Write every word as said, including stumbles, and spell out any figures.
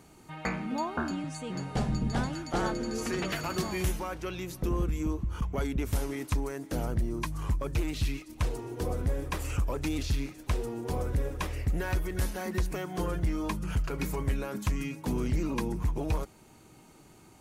More music from nine albums. Say, I don't be about your live story. Why you define way to enter me? Or did she? Or did she? Now every night I just spend money. Can be from Milan to Iko, you.